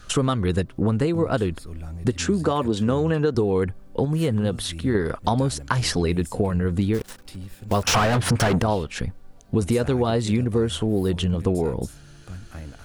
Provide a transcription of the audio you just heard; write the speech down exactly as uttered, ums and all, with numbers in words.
Remember that when they were uttered, the true God was known and adored only in an obscure, almost isolated corner of the earth, while triumphant idolatry was the otherwise universal religion of the world.